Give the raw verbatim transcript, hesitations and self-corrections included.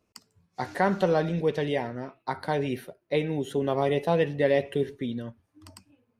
Accanto alla lingua italiana, a Carif è in uso una varietà del dialetto irpino.